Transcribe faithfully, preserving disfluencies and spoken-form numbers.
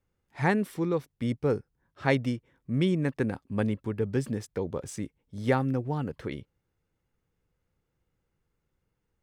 Handful of people ꯍꯥꯏꯗꯤ ꯃꯤ ꯅꯠꯇꯅ ꯃꯅꯤꯄꯨꯔꯗ ꯕꯤꯖꯤꯅꯦꯁ ꯇꯧꯕ ꯑꯁꯤ ꯌꯥꯝꯅ ꯋꯥꯅ ꯊꯣꯛꯏ꯫